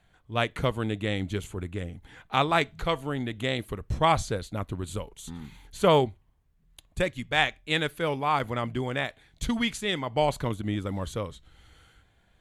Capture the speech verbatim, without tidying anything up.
like covering the game just for the game. I like covering the game for the process, not the results. Mm. So take you back, N F L Live, when I'm doing that, two weeks in, my boss comes to me. He's like, Marcellus,